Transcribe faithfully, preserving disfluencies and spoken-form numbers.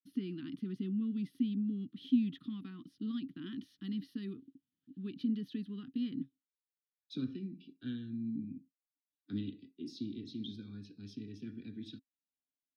seeing that activity, and will we see more huge carve-outs like that? And if so, which industries will that be in? So I think, um, I mean, it, it, it seems as though I, I say this every every time